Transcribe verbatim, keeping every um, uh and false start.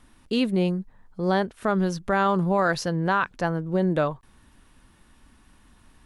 Evening leant from his brown horse and knocked on the window.